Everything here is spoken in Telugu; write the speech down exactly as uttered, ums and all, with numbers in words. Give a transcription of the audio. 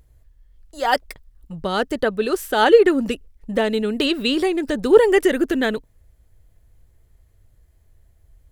యాక్. బాత్ టబ్బులో సాలీడు ఉంది, దాని నుండి వీలైనంత దూరంగా జరుగుతున్నాను.